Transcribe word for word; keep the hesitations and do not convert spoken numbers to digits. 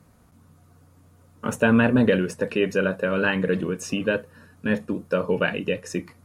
Aztán már megelőzte képzelete a lángra gyúlt szívet, mert tudta, hová igyekszik.